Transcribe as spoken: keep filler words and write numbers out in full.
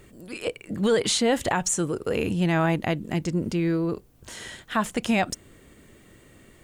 Will it shift? Absolutely. You know, I, I, I didn't do half the camp